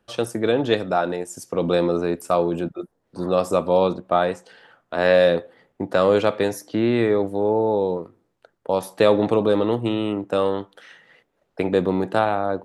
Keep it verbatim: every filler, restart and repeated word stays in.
chance grande de herdar, né, esses problemas aí de saúde do- dos nossos avós e pais. É, então eu já penso que eu vou, posso ter algum problema no rim, então tem que beber muita água.